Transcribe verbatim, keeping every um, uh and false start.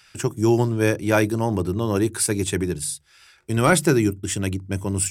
çok yoğun ve yaygın olmadığından orayı kısa geçebiliriz. Üniversitede yurt dışına gitme konusu